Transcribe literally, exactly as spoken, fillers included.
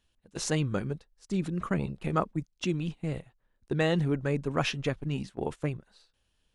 At the same moment, Stephen Crane came up with Jimmy Hare, the man who had made the Russian-Japanese War famous.